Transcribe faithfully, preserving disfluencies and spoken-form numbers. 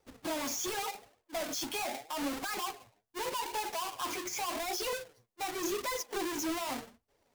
relació del xiquet amb el pare no pertoca a fixar règim de visites provisional.